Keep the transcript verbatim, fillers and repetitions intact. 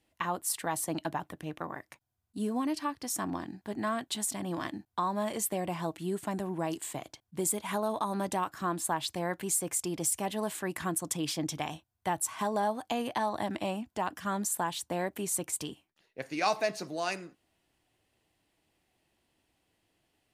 out stressing about the paperwork. You want to talk to someone, but not just anyone. Alma is there to help you find the right fit. Visit helloalma.com slash therapy sixty to schedule a free consultation today. That's helloalma.com slash therapy sixty. If the offensive line